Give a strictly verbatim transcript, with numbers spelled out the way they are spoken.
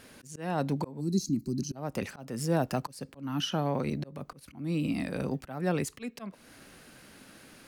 zea, dugogodišnji podržavatelj ha de zea, tako se ponašao i doba kad smo mi upravljali Splitom.